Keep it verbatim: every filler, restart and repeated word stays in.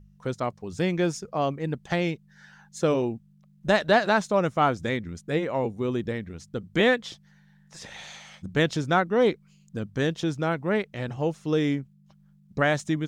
Kristaps Porzingis um, in the paint. So that that that starting five is dangerous. They are really dangerous. The bench, the bench is not great. The bench is not great, and hopefully Brad Stevens